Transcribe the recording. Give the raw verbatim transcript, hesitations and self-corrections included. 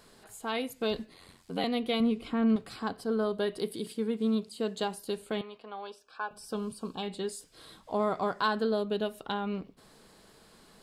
size, but then again you can cut a little bit if, if you really need to adjust the frame. You can always cut some some edges or or add a little bit of um